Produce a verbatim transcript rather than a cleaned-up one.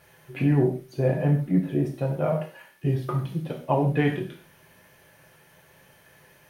View the M P three standard is completely outdated.